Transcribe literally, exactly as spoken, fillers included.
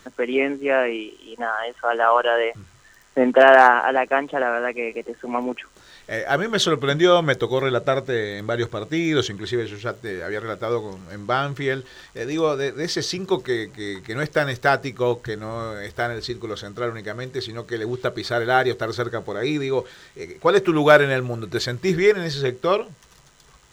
experiencia y, y nada, eso a la hora de, de entrar a, a la cancha, la verdad que, que te suma mucho. Eh, a mí me sorprendió, me tocó relatarte en varios partidos, inclusive yo ya te había relatado con, en Banfield, eh, digo, de, de ese cinco que, que, que no es tan estático, que no está en el círculo central únicamente, sino que le gusta pisar el área, estar cerca por ahí, digo, eh, ¿cuál es tu lugar en el mundo? ¿Te sentís bien en ese sector?